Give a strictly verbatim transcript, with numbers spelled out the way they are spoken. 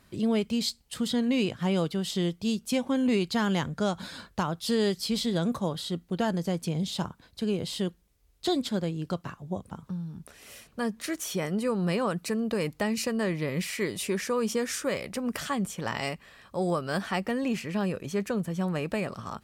因为低出生率还有就是低结婚率这样两个，导致其实人口是不断的在减少，这个也是政策的一个把握吧。嗯，那之前就没有针对单身的人士去收一些税，这么看起来我们还跟历史上有一些政策相违背了哈。